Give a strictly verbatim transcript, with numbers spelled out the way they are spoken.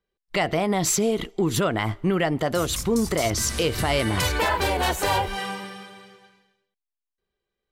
Cadena SER Osona, noranta-dos punt tres F M. Cadena SER.